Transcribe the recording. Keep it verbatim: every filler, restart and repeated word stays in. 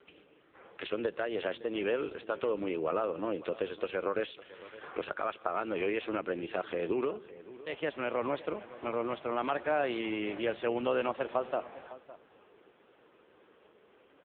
que son detalles. A este nivel está todo muy igualado, ¿no? Entonces estos errores los acabas pagando y hoy es un aprendizaje duro. Es un error nuestro, un error nuestro en la marca y, y el segundo de no hacer falta.